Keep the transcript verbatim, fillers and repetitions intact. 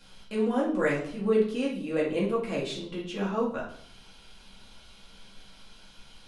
In one breath, he would give you an invocation to Jehovah.